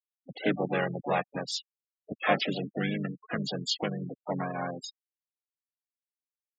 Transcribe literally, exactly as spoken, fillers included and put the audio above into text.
A table there in the blackness, with patches of green and crimson swimming before my eyes.